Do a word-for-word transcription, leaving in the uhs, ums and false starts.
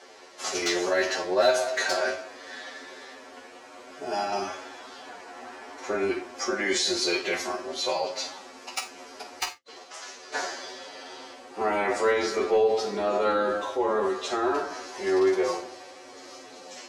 So your right to left cut uh, produ produces a different result. Alright, I've raised the bolt another quarter of a turn. Here we go.